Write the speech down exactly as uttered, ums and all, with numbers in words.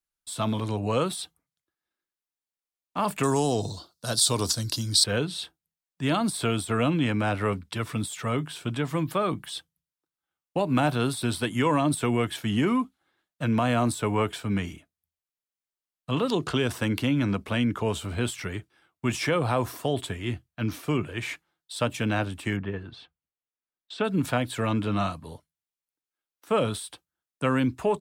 some a little worse. After all, that sort of thinking says, the answers are only a matter of different strokes for different folks. What matters is that your answer works for you and my answer works for me. A little clear thinking in the plain course of history would show how faulty and foolish such an attitude is. Certain facts are undeniable. First, there are important